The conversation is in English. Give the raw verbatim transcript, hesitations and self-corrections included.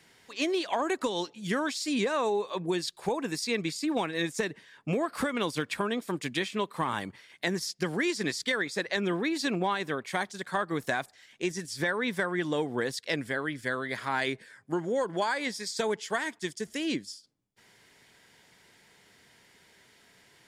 In the article, your C E O was quoted, the C N B C one, and it said, more criminals are turning from traditional crime. And this, the reason is scary. He said, and the reason why they're attracted to cargo theft is it's very, very low risk and very, very high reward. Why is this so attractive to thieves?